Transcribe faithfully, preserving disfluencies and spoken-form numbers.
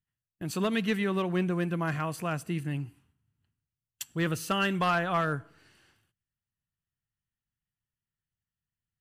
And so let me give you a little window into my house last evening. We have a sign by our